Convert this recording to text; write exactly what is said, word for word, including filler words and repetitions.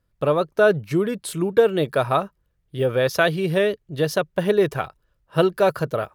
प्रवक्ता जूडिथ स्लूटर ने कहा, यह वैसा ही है, जैसा पहले था, हल्का खतरा।